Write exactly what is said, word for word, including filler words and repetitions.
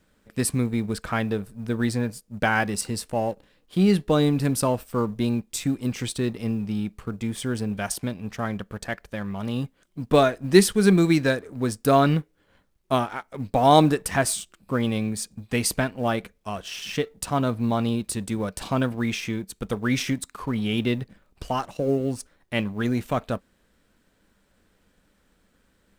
This movie was kind of, the reason it's bad is his fault. He has blamed himself for being too interested in the producer's investment and trying to protect their money. But this was a movie that was done, uh, bombed at test screenings. They spent like a shit ton of money to do a ton of reshoots, but the reshoots created plot holes and really fucked up.